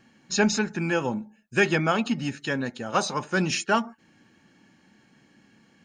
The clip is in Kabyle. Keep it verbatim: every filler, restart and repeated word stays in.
tamsalt-nniḍen d agama i k-id-yefkan akka ɣas ɣef wannect-a